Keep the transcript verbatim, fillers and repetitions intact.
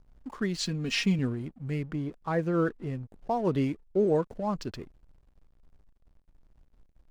increase in machinery may be either in quality or quantity.